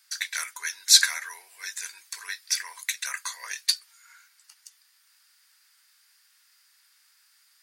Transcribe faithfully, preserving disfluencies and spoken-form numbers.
gyda'r gwynt caro oedd yn brwydro gyda'r coed.